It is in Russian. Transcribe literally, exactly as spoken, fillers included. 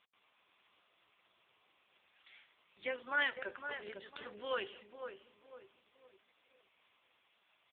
Я знаю, как выглядит любовь.